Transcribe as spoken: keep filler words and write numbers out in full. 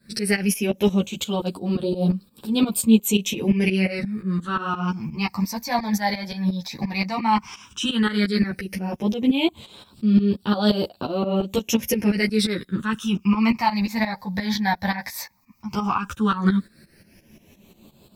Ešte závisí od toho, či človek umrie v nemocnici, či umrie v nejakom sociálnom zariadení, či umrie doma, či je nariadená pitva a podobne. Ale to, čo chcem povedať, je, že v aký momentálne vyzerá ako bežná prax toho aktuálneho